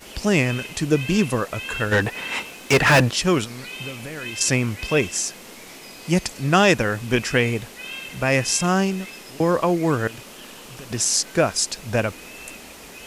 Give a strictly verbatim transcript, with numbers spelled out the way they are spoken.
plan to the beaver occurred. It had chosen the very same place. Yet neither betrayed, by a sign or a word, the disgust that a